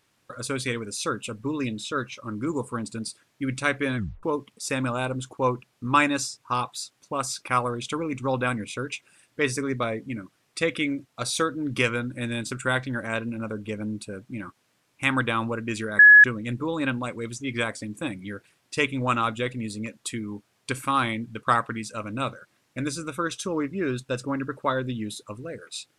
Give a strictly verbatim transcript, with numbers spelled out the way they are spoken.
associated with a search, a Boolean search on Google, for instance, you would type in, quote, Samuel Adams, quote, minus hops plus calories to really drill down your search, basically by, you know, taking a certain given and then subtracting or adding another given to, you know, hammer down what it is you're actually doing. And Boolean and Lightwave is the exact same thing. You're taking one object and using it to define the properties of another. And this is the first tool we've used that's going to require the use of layers.